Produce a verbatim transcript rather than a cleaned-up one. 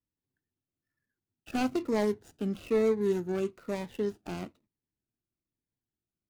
Traffic lights ensure we avoid crashes at